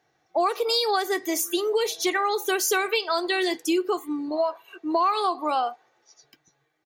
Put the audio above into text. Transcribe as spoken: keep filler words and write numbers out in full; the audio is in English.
Orkney was a distinguished general serving under the Duke of Mar- Marlborough.